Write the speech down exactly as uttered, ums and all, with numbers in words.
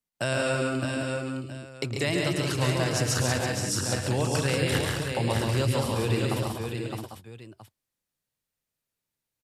Um, um, ik denk ik dat ik gewoon tijdens het schrijven het doorkreeg, omdat er heel veel gebeurde in de afbeelding.